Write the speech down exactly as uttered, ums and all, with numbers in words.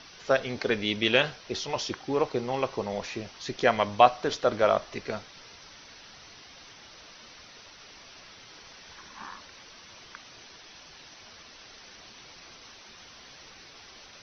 incredibile e sono sicuro che non la conosci. Si chiama Battlestar Galactica.